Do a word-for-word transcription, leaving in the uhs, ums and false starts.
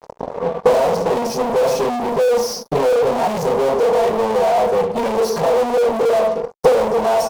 That's an interesting question because, you know, when I was a real bit, I knew that, I think, you know, just cutting the up for the last